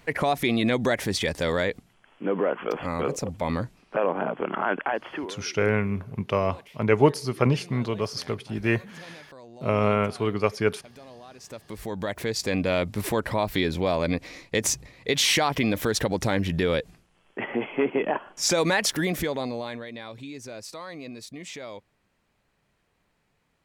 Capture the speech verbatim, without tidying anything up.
Coffee and you no breakfast yet, though, right? No breakfast. Oh, that's a bummer. That'll happen. I, I, zu stellen und da an der Wurzel zu vernichten, so das ist, glaube ich, die Idee. Äh, es wurde gesagt, sie hat stuff before breakfast and uh, before coffee as well, and it's it's shocking the first couple times you do it. Yeah. So Matt Greenfield on the line right now. He is uh, starring in this new show.